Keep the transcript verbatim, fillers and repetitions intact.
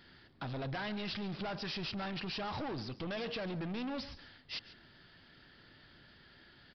אבל עדיין יש לי אינפלציה של שניים שלושה אחוז, זאת אומרת שאני במינוס